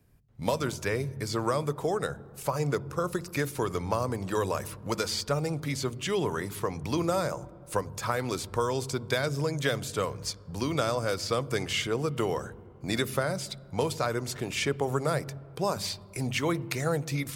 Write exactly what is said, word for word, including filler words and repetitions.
Mother's Day is around the corner. Find the perfect gift for the mom in your life with a stunning piece of jewelry from Blue Nile. From timeless pearls to dazzling gemstones, Blue Nile has something she'll adore. Need it fast? Most items can ship overnight. Plus, enjoy guaranteed